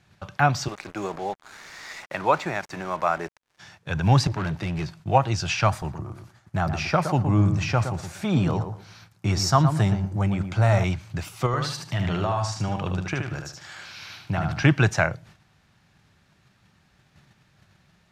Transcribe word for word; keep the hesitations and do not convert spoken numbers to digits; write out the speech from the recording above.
but absolutely doable. And what you have to know about it, uh, the most important thing is, what is a shuffle groove? Now, now the, the shuffle groove, the shuffle feel, is something when you play the first and the last note of the triplets. Now, the triplets are